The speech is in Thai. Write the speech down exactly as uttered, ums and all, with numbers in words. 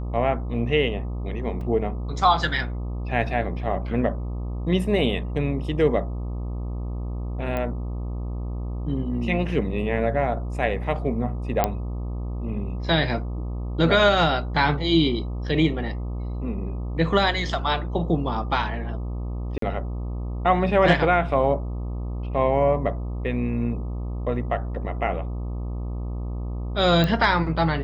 เพราะว่ามันเท่ไงเหมือนที่ผมพูดเนาะคุณชอบใช่ไหมครับใช่ใช่ผมชอบมันแบบมีเสน่ห์คุณคิดดูแบบเอ่ออืเที่ยงขรึมมอย่างเงี้ยแล้วก็ใส่ผ้าคลุมเนาะสีดำอืมใช่ครับแล้วก็แบบตามที่เคยได้ยินมาเนี่ยอืมเดคูล่านี่สามารถควบคุมหมาป่าได้นะครับจริงเหรอครับเอ้าไม่ใช่ว่าใช่ครับ เดคูล่าเขาเขาแบบเป็นปริปักษ์กับหมาป่าเหรอเออถ้าตามตามนั้น